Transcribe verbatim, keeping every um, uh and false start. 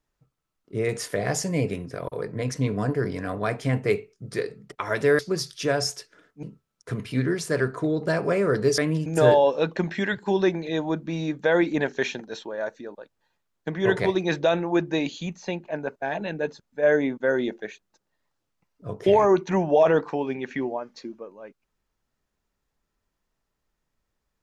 It's fascinating, though. It makes me wonder, you know, why can't they, d- are there was just computers that are cooled that way, or this I need to, No, uh, computer cooling it would be very inefficient this way, I feel like. Computer okay, cooling is done with the heat sink and the fan, and that's very, very efficient. okay. Or through water cooling if you want to, but like